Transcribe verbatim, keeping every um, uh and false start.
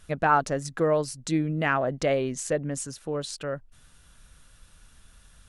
about as girls do nowadays," said Missus Forster.